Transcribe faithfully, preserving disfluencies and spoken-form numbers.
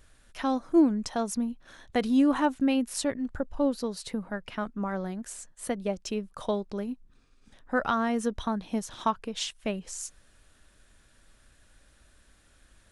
"Calhoun tells me that you have made certain proposals to her, Count Marlanx," said Yetive coldly, her eyes upon his hawkish face.